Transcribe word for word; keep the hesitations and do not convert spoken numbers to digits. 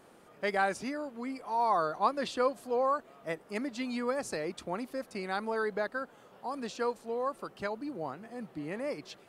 Hey guys, here we are on the show floor at Imaging U S A twenty fifteen. I'm Larry Becker on the show floor for Kelby One and B and H.